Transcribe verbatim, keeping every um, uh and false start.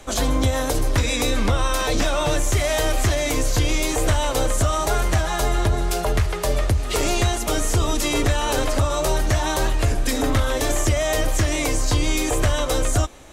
Уже нет, ты мое сердце из чистого золота, и я спасу тебя от холода. Ты мое сердце из чистого золота.